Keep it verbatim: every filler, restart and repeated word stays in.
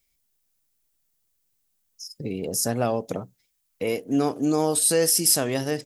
Sí, esa es la otra. Eh, no, no sé si sabías de